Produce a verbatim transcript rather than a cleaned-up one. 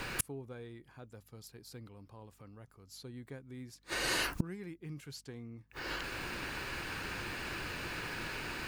before they had their first hit single on Parlophone Records. So you get these really interesting